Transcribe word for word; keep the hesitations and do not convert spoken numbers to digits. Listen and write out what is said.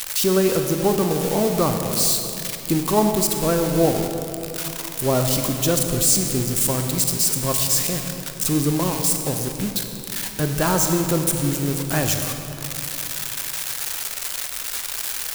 She lay at the bottom of all darkness, encompassed by a wall, while he could just perceive in the far distance above his head, through the mouth of the pit, a dazzling confusion of azure.